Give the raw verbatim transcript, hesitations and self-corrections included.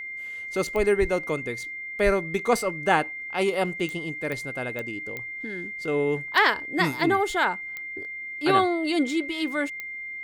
So, spoiler without context. Pero because of that, I am taking interest na talaga dito. Hmm. So, ah, na, mm-mm. ano ko siya? Yung, ano? Yung G B A version,